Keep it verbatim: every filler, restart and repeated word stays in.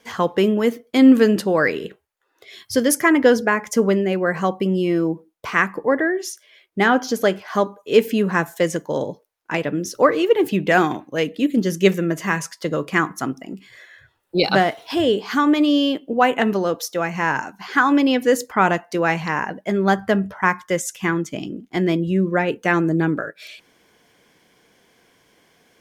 helping with inventory. So this kind of goes back to when they were helping you pack orders. Now it's just like help if you have physical items, or even if you don't, like you can just give them a task to go count something. Yeah. But hey, how many white envelopes do I have? How many of this product do I have? And let them practice counting. And then you write down the number.